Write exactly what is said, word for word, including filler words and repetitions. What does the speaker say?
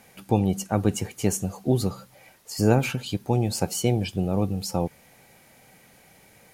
помнить об этих тесных узах, связавших Японию со всем международным сообществом.